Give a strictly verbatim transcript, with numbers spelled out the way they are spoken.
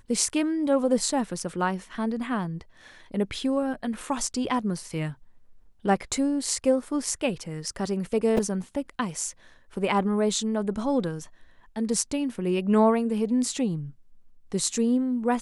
They skimmed over the surface of life hand in hand, in a pure and frosty atmosphere, like two skilful skaters cutting figures on thick ice for the admiration of the beholders, and disdainfully ignoring the hidden stream, the stream